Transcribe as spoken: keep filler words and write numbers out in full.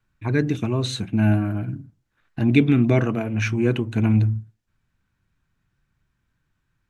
الحاجات دي خلاص احنا هنجيب من بره بقى المشويات والكلام ده.